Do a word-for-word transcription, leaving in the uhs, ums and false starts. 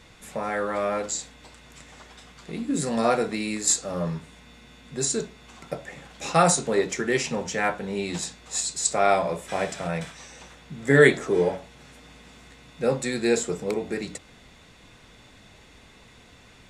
fly rods. They use a lot of these. Um, this is a, possibly a traditional Japanese style of fly tying. Very cool. They'll do this with little bitty